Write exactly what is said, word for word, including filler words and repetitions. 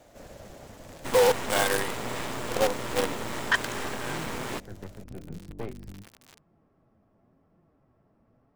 Gold battery. Differences in space.